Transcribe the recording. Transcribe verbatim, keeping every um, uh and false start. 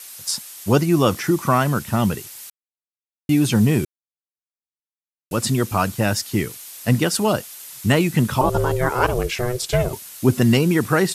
Whether you love true crime or comedy, reviews or news, what's in your podcast queue? And guess what? Now you can call them on your auto insurance too with the Name Your Price